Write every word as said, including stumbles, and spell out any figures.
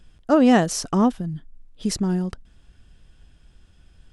"Oh, yes, often," he smiled.